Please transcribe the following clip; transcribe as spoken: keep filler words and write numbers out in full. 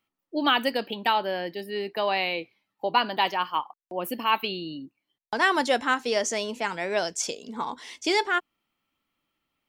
乌麻这个频道的就是各位伙伴们大家好，我是 Puffy。那我们觉得 Puffy 的声音非常的热情齁。其实 Puffy